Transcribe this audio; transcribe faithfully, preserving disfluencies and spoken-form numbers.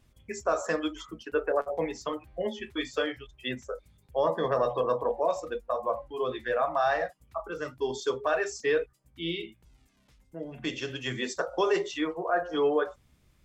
que está sendo discutida pela Comissão de Constituição e Justiça. Ontem, o relator da proposta, o deputado Arthur Oliveira Maia, apresentou o seu parecer e um pedido de vista coletivo adiou a